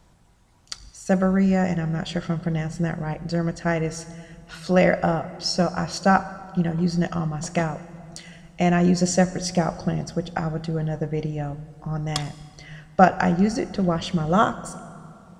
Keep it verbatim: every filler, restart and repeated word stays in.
seborrhea, and I'm not sure if I'm pronouncing that right, dermatitis flare up. So I stopped, you know, using it on my scalp, and I use a separate scalp cleanse, which I will do another video on that. But I use it to wash my locks.